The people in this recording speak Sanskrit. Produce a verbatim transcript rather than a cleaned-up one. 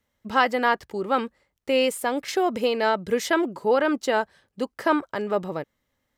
भाजनात् पूर्वं ते संक्षोभेन भृशं घोरं च दुःखम् अन्वभवन्।